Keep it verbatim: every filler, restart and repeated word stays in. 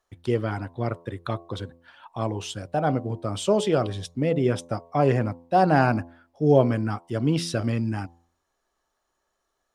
keväänä kvartteri kakkosen alussa. Ja tänään me puhutaan sosiaalisesta mediasta aiheena tänään, huomenna ja missä mennään.